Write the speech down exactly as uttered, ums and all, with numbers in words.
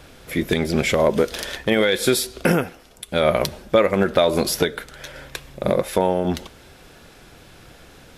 a few things in the shop. But anyway, it's just uh, about a hundred thousandths thick uh, foam.